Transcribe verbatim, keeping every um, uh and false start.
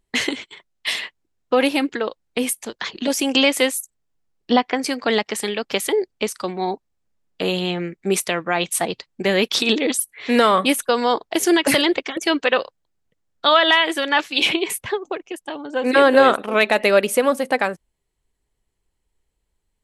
Por ejemplo, esto, ay, los ingleses, la canción con la que se enloquecen es como em, mister Brightside de The Killers. Y No, es como, es una excelente canción, pero hola, es una fiesta porque estamos no, haciendo no, esto. recategoricemos esta canción.